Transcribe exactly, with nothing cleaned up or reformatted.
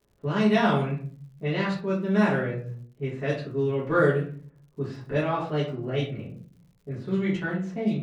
"Lie down and ask what the matter is," he said to the little bird, who sped off like lightning, and soon returned saying